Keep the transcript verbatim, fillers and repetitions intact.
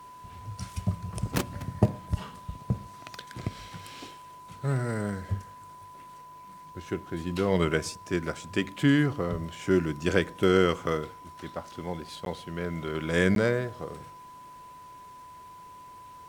Euh, monsieur le président de la Cité de l'Architecture, euh, monsieur le directeur euh, du département des sciences humaines de l'A N R, euh,